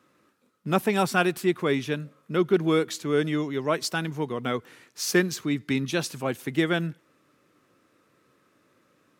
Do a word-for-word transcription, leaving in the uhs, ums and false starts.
Nothing else added to the equation. No good works to earn you your right standing before God. No, since we've been justified, forgiven,